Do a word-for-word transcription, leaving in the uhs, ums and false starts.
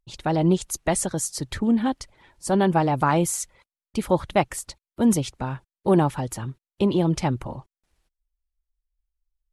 Nicht, weil er nichts Besseres zu tun hat, sondern weil er weiß, die Frucht wächst, unsichtbar, unaufhaltsam, in ihrem Tempo.